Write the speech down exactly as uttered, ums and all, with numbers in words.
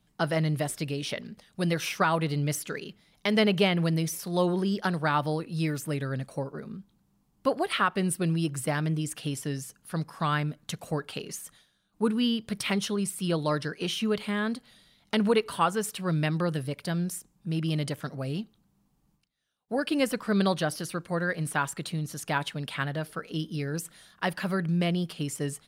of an investigation, when they're shrouded in mystery, and then again when they slowly unravel years later in a courtroom. But what happens when we examine these cases from crime to court case? Would we potentially see a larger issue at hand? And would it cause us to remember the victims, maybe in a different way? Working as a criminal justice reporter in Saskatoon, Saskatchewan, Canada for eight years, I've covered many cases